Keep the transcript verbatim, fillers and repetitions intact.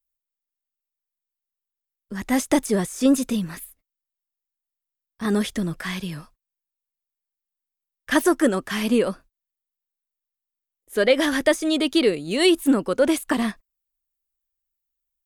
私たちは信じています。あの人の帰りを。家族の帰りを。それが私にできる唯一のことですから。